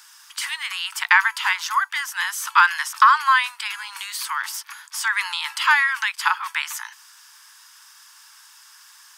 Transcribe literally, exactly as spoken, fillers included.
opportunity to advertise your business on this online daily news source serving the entire Lake Tahoe Basin.